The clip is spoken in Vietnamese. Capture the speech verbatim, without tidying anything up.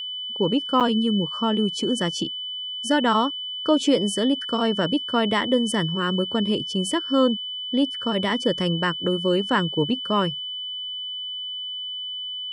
của Bitcoin như một kho lưu trữ giá trị. Do đó, câu chuyện giữa Litecoin và Bitcoin đã đơn giản hóa mối quan hệ, chính xác hơn, Litecoin đã trở thành bạc đối với vàng của Bitcoin.